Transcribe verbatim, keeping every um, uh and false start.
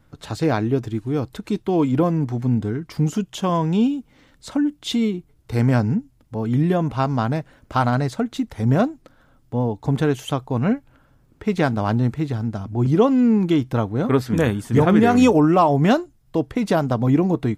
자세히 알려드리고요. 특히 또 이런 부분들 중수청이 설치되면 뭐 일 년 반 만에 반 안에 설치되면 뭐 검찰의 수사권을 폐지한다, 완전히 폐지한다. 뭐 이런 게 있더라고요. 그렇습니다. 네, 있습니다. 역량이 올라오면 또 폐지한다. 뭐 이런 것도 있고.